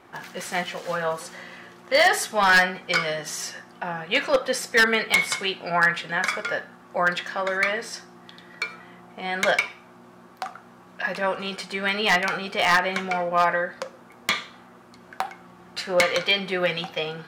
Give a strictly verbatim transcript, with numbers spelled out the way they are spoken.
uh, essential oils. This one is uh, eucalyptus, spearmint, and sweet orange, and that's what the orange color is. And look, I don't need to do any, I don't need to add any more water to it. It didn't do anything.